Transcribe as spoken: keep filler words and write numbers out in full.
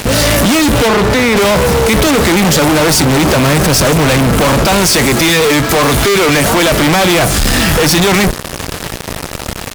Y el portero, que todos los que vimos alguna vez, señorita maestra, sabemos la importancia que tiene el portero en la escuela primaria, el señor